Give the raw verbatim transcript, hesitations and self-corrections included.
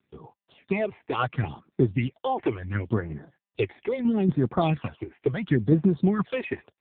Stamps dot com is the ultimate no-brainer. It streamlines your processes to make your business more efficient.